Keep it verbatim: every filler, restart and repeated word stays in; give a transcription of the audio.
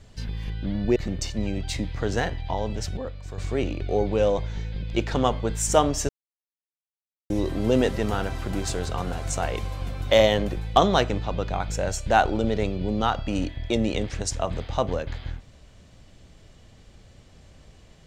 will continue to present all of this work for free, or will it come up with some system to limit the amount of producers on that site? And unlike in public access, that limiting will not be in the interest of the public,